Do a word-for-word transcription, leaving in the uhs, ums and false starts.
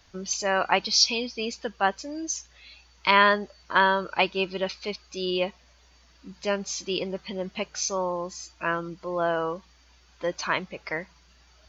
So I just changed these to buttons, and um, I gave it a fifty density independent pixels um, below the time picker.